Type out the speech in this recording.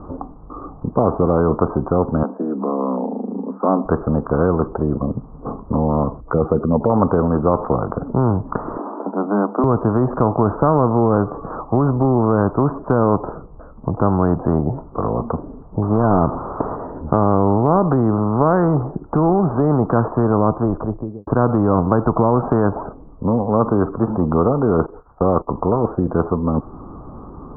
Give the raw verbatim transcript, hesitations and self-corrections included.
Pārsvarā jau tas ir celtniecība, santehnika, elektrība, no, kā saka, no pamatiem līdz atslēgai. Mm. Tad proti visu kaut ko salabot, uzbūvēt, uzcelt un tam līdzīgi. Protu. Jā. Uh, labi, vai tu zini, kas ir Latvijas Kristīgais radio? Vai tu klausies? Nu, Latvijas Kristīgo radio es sāku klausīties apmēram